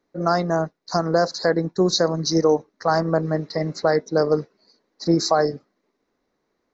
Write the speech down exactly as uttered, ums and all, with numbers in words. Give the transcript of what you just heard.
Niner, turn left heading two seven zero, climb and maintain flight level three five.